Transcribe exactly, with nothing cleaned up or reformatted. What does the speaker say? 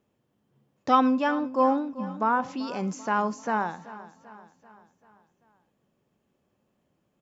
Tom Yam Goong, Barfi and Salsa.